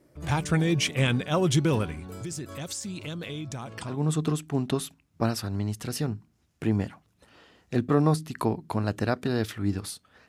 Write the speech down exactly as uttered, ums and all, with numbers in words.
Patronage and eligibility. Visit F C M A dot com. Algunos otros puntos para su administración. Primero, el pronóstico con la terapia de fluidos